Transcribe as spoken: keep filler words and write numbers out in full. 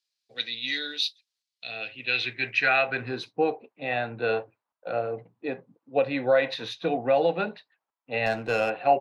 over the years. Uh, he does a good job in his book, and uh, uh, it, what he writes is still relevant and uh, help